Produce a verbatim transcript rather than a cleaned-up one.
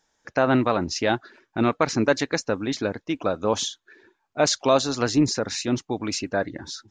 redactada en valencià en el percentatge que establix l'article dos, excloses les insercions publicitàries.